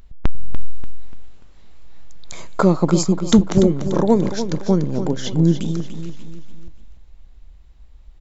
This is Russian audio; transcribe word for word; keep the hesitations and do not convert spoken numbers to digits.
Как объяснить тупому Роме, что он меня больше не бил?